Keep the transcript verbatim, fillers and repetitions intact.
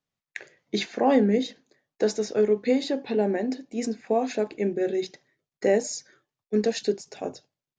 Ich freue mich, dass das Europäische Parlament diesen Vorschlag im Bericht Deß unterstützt hat.